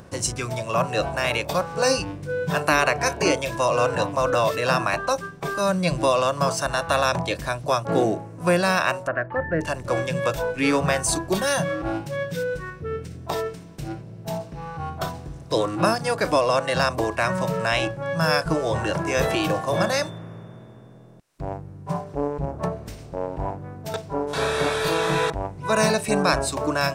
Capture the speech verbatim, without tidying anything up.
thì chỉ dùng những lon nước này để cosplay. Anh ta đã cắt tỉa những vỏ lon nước màu đỏ để làm mái tóc, còn những vỏ lon màu xanh anh ta làm chiếc khăn quàng cổ. Vậy là anh ta đã cosplay thành công nhân vật Ryomen Sukuna. Tốn bao nhiêu cái vỏ lon để làm bộ trang phục này mà không uống được thì hơi phí đúng không anh em? Và đây là phiên bản Sukuna